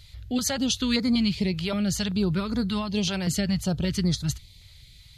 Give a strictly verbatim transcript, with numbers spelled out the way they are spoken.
U sedištu Ujedinjenih regiona Srbije u Beogradu održana je sednica predsjedništva